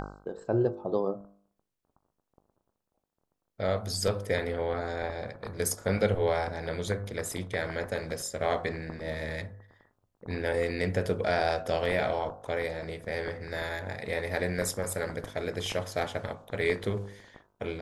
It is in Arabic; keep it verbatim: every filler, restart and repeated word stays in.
تخلف حضارة. اه بالظبط، يعني هو الاسكندر هو نموذج كلاسيكي عامة للصراع بين آه، إن إن أنت تبقى طاغية أو عبقري. يعني فاهم إحنا، يعني هل الناس مثلا بتخلد الشخص عشان عبقريته،